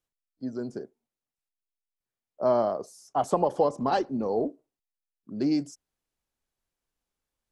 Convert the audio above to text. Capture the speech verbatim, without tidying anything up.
isn't it? Uh, as some of us might know, Leeds